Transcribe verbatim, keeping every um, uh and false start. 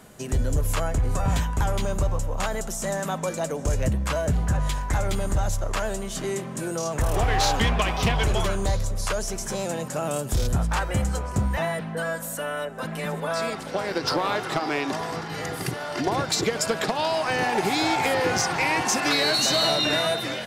Even on the front end. I remember before one hundred percent, my boys got to work at the cut. I remember I started running this shit, you know I'm going. What a spin by Kevin Martin. So sixteen when it comes to it. I've been looking at the sun, but can't wait. See a play of the drive coming. Marks gets the call, and he is into the end zone.